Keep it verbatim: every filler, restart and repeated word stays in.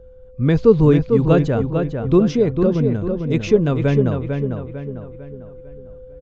मेसोझोइक युगाच्या दोनशे एकावन्न एकशे नव्याण्णव